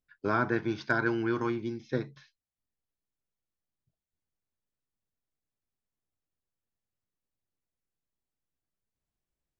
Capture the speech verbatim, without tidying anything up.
Lá devem estar a um euro e vinte e sete.